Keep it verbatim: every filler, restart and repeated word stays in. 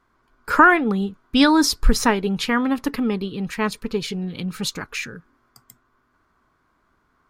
Currently, Beale is presiding chairman of the Committee in Transportation and Infrastructure.